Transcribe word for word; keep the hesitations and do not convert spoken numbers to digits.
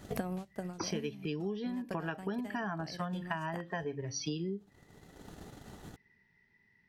Se distribuyen por la cuenca amazónica alta de Brasil,